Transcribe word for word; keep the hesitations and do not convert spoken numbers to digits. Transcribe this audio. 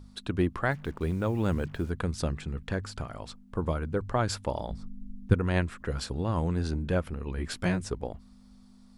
to be practically no limit to the consumption of textiles, provided their price falls. The demand for dress alone is indefinitely expansible.